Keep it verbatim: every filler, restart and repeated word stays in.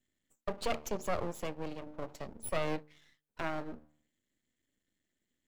Objectives are also really important. So um,